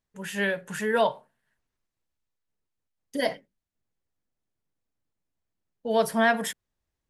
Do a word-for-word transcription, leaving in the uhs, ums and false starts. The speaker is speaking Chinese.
不是不是肉。对，我从来不吃。